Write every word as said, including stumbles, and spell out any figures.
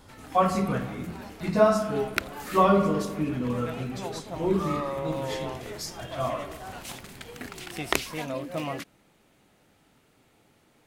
Consequently, guitars with Floyd Rose preloader features don't need any machine kits at all.